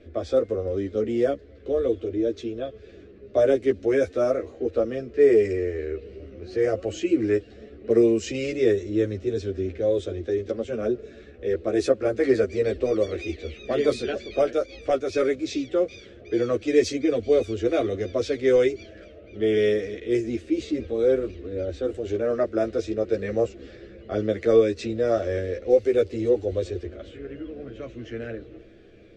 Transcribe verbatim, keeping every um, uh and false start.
pasar por una auditoría con la autoridad china para que pueda estar justamente, eh, sea posible producir y, y emitir el certificado sanitario internacional eh, para esa planta que ya tiene todos los registros. Falta, falta, falta ese requisito, pero no quiere decir que no pueda funcionar. Lo que pasa es que hoy eh, es difícil poder eh, hacer funcionar una planta si no tenemos al mercado de China eh, operativo, como es este caso. ¿Cómo comenzó a funcionar?